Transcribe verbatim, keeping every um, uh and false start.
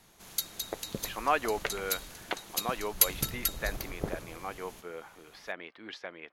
És a nagyobb, a nagyobb, vagyis tíz centiméternél nagyobb szemét, űrszemét